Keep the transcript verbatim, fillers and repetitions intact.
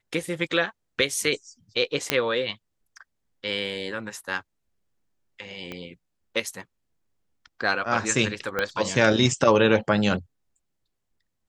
¿Qué significa P C S O E? Eh, ¿dónde está? Eh, este. Claro, Ah, Partido sí. Socialista Obrero Español. Socialista Obrero Español.